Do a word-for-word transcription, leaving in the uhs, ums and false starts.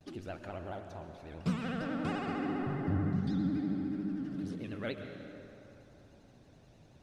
Gives that kind of ragtime feel. In the reg